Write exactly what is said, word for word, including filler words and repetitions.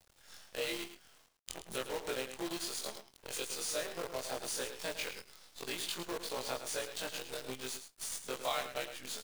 a the rope in a pulley system, if it's the same, it must have the same tension. So these two ropes must have the same tension, then we just divide by choosing